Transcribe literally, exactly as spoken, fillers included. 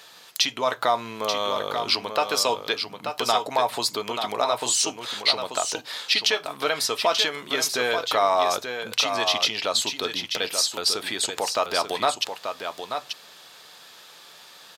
ci doar cam, ci doar cam jumătate sau de, jumătate până sau acum a fost în ultimul an a fost sub jumătate. Și ce vrem să facem este ca cincizeci și cinci la sută din preț să fie suportat de abonat.